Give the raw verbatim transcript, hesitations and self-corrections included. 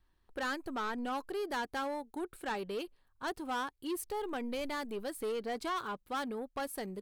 પ્રાંતમાં નોકરીદાતાઓ good Friday અથવા Easter મન્ડેના દિવસે રજા આપવાનું પસંદ